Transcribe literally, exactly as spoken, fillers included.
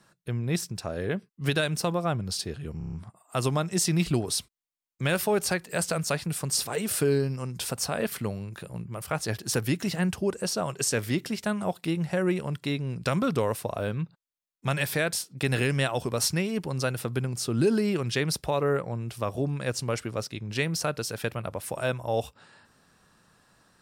im nächsten Teil wieder im Zaubereiministerium. Also man ist sie nicht los. Malfoy zeigt erste Anzeichen von Zweifeln und Verzweiflung und man fragt sich halt, ist er wirklich ein Todesser und ist er wirklich dann auch gegen Harry und gegen Dumbledore vor allem? Man erfährt generell mehr auch über Snape und seine Verbindung zu Lily und James Potter und warum er zum Beispiel was gegen James hat. Das erfährt man aber vor allem auch